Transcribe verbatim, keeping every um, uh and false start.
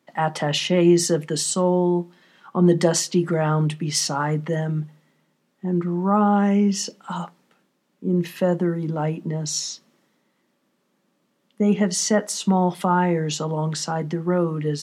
attachés of the soul on the dusty ground beside them, and rise up in feathery lightness. They have set small fires alongside the road as